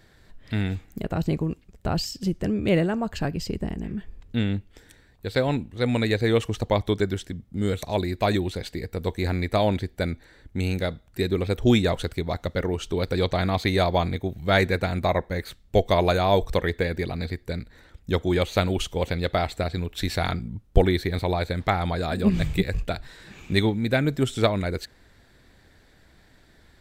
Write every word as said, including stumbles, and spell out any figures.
Mm. Ja taas, niin kuin, taas sitten mielellään maksaakin siitä enemmän. Mm. Ja se on semmoinen, ja se joskus tapahtuu tietysti myös alitajuisesti, että tokihan niitä on sitten, mihinkä tietynlaiset huijauksetkin vaikka perustuu, että jotain asiaa vaan niin kuin väitetään tarpeeksi pokalla ja auktoriteetilla, niin sitten joku jossain uskoo sen ja päästää sinut sisään poliisien salaiseen päämajaan jonnekin, että niin kuin, mitä nyt just se on näitä.